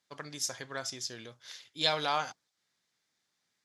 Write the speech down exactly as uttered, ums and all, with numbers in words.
aprendizaje, por así decirlo. Y hablaba,